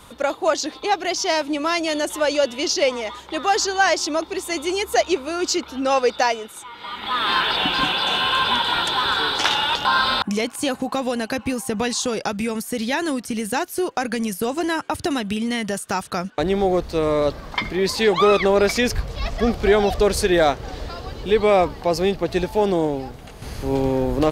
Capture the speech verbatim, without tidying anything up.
прохожих и обращая внимание на свое движение. Любой желающий мог присоединиться и выучить новый танец. Для тех, у кого накопился большой объем сырья на утилизацию, организована автомобильная доставка. Они могут э, привезти в город Новороссийск, пункт приема вторсырья, либо позвонить по телефону в наш